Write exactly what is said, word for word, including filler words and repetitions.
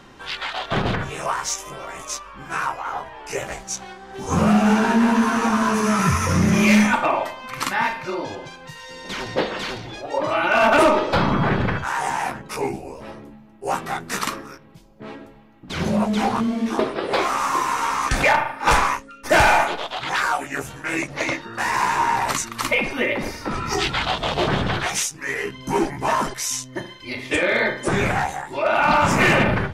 You asked for it, now I'll give it. Yeah! Not cool. Whoa! I am cool. Waka. Now you've made me mad. Take this. Miss me, boombox. You sure? Yeah. Whoa!